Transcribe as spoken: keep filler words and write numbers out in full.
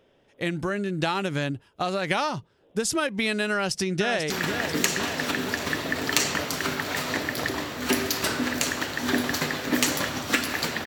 and Brendan Donovan, I was like, oh, this might be an interesting day. Interesting day.